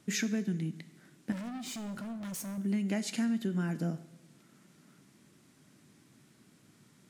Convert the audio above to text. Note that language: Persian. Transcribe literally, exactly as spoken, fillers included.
رو بدونین. به همین شیرینکام مثلا لنگش کمه تو مردا.